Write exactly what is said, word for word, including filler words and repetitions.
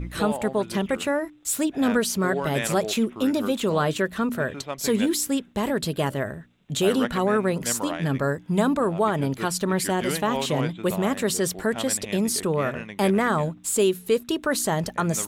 Comfortable temperature? Sleep Number smart beds let you individualize your comfort, so you sleep better together. J D Power ranks Sleep Number number one in customer satisfaction with mattresses purchased in-store. And now, save fifty percent on the